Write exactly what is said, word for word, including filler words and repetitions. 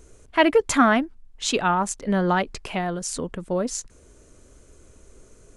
"Had a good time?" she asked in a light, careless sort of voice.